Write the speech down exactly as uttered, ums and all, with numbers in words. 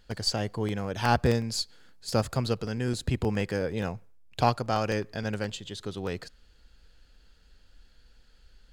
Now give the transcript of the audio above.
like a cycle. You know, it happens, stuff comes up in the news, people make a, you know, talk about it, and then eventually it just goes away.